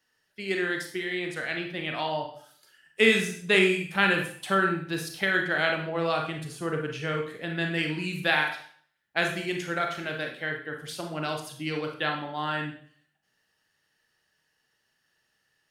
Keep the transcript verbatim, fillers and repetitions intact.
theater experience or anything at all, is they kind of turn this character Adam Warlock into sort of a joke, and then they leave that as the introduction of that character for someone else to deal with down the line.